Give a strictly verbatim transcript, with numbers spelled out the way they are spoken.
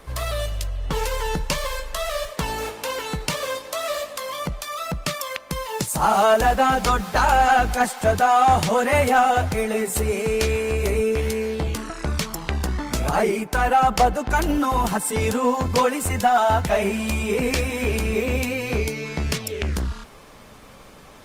ಸಾಲದ ದೊಡ್ಡ ಕಷ್ಟದ ಹೊರೆಯ ಇಳಿಸಿ ರೈತರ ಬದುಕನ್ನು ಹಸಿರುಗೊಳಿಸಿದ ಕೈ